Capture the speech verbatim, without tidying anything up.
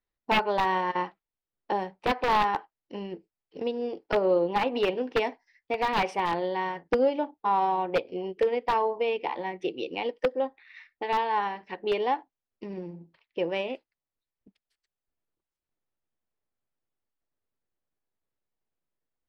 hoặc là ờ, chắc là ừm, mình ở ngay biển luôn kìa, thế ra hải sản là tươi luôn, họ đến từ nơi tàu về cả là chế biến ngay lập tức luôn, thế ra là khác biệt lắm. Ừm, kiểu vậy ấy.